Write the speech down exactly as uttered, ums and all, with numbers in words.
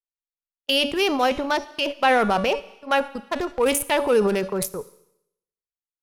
এইটোৱেই মই তোমাক শেষবাৰৰ বাবে তোমাৰ কোঠাটো পৰিষ্কাৰ কৰিবলৈ কৈছোঁ।